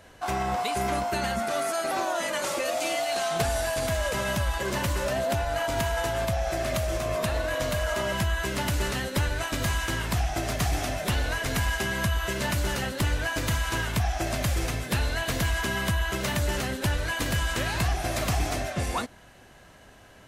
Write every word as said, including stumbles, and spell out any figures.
Disfruta las cosas buenas que tiene la